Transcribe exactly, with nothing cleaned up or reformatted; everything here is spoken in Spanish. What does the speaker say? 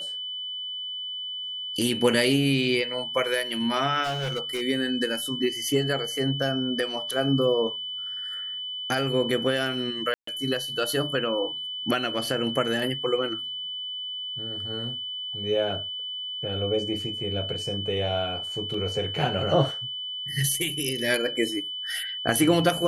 Y por ahí en un par de años más, los que vienen de la sub diecisiete recién están demostrando algo que puedan revertir la situación, pero van a pasar un par de años por lo menos. Ujú. Ya, ya lo ves difícil a presente y a futuro cercano, ¿no? Sí, la verdad es que sí. Así como está jugando